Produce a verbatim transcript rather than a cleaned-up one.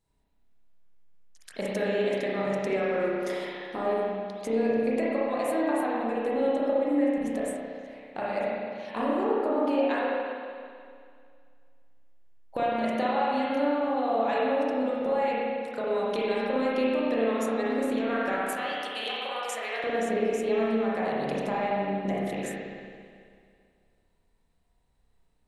Estoy, estoy, con- estoy de acuerdo. Ay, tengo, que te- como, eso me pasa, como que no tengo datos jóvenes de artistas. A ver, algo como que al- cuando estaba viendo, a mí me gusta un grupo de, como que no es como de K-pop, pero más o menos que se llama Katseye, que ellas como que salieron de una serie que se llama Team Academy, que está en Netflix.